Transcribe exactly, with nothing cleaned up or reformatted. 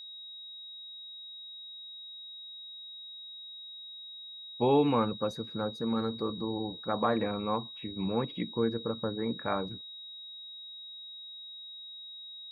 Pô, mano, passei o final de semana todo trabalhando, ó. Tive um monte de coisa pra fazer em casa.